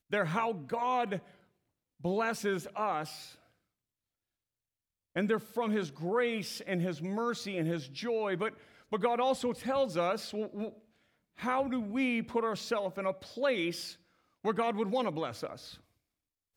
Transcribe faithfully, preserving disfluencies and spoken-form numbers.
They're how God blesses us, and they're from His grace and His mercy and His joy. But, but God also tells us, well, how do we put ourselves in a place where God would want to bless us?